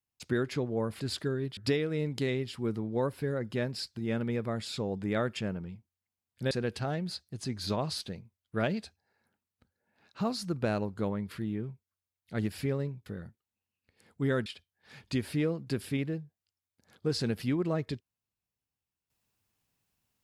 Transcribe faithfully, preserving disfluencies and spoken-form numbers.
spiritual warfare, discouraged, daily engaged with the warfare against the enemy of our soul, the archenemy. And at times, it's exhausting, right? How's the battle going for you? Are you feeling fair? We are. Do you feel defeated? Listen, if you would like to